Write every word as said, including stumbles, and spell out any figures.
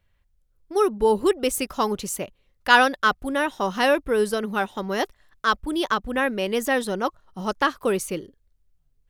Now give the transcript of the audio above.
মোৰ বহুত বেছি খং উঠিছে কাৰণ আপোনাৰ সহায়ৰ প্ৰয়োজন হোৱাৰ সময়ত আপুনি আপোনাৰ মেনেজাৰজনক হতাশ কৰিছিল।